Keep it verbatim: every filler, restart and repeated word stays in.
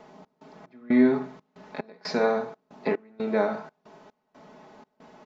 Uriel, Alexa, and Renada.